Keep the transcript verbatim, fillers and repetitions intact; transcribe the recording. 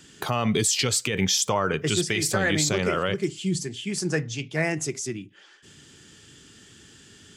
come. It's just getting started, just, just based started. on you I mean, saying that, at, right? Look at Houston. Houston's a gigantic city.